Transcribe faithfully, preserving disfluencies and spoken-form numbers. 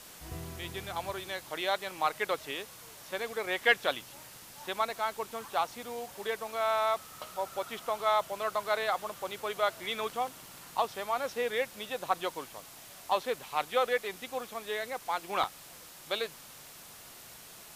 जेन आमर इन खड़िया जेन मार्केट अच्छे सेने गोटे रेकेट चली से मैंने क्या कर चाषी रु कोड़े टंका पचिश टंका पंद्रह टंकार आपन पनीपरिया किणी नौछन आउ से माने से रेट निजे धार्य करुछन आउ से धार्य रेट एमती करुछन जे आज्ञा पाँच गुणा बेले